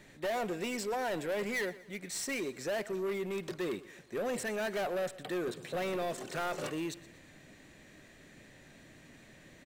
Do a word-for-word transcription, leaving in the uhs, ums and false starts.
down to these lines right here, you can see exactly where you need to be. The only thing I got left to do is plane off the top of these